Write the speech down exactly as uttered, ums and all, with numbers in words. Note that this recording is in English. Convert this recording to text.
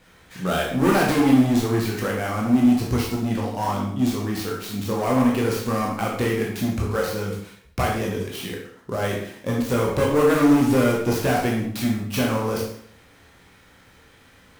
Right. We're not doing any user research right now, and we need to push the needle on user research. And so I want to get us from outdated to progressive by the end of this year, right? And so, but we're going to leave the, the staffing to generalists